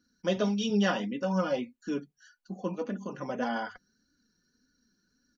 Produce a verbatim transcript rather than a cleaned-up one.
ไม่ต้องยิ่งใหญ่ไม่ต้องอะไรคือทุกคนก็เป็นคนธรรมดา